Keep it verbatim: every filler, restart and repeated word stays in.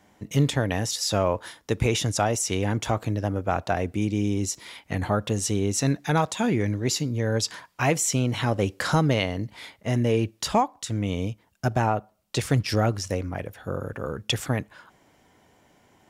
internist. So the patients I see, I'm talking to them about diabetes and heart disease. And, and I'll tell you, in recent years, I've seen how they come in and they talk to me about different drugs they might have heard or different